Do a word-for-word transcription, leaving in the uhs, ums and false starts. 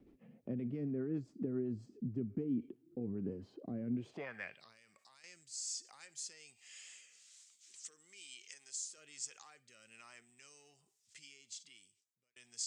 And again, there is there is debate over this. I understand that. I am I am I am saying, for me, in the studies that I've done, and I am no P H D, but in the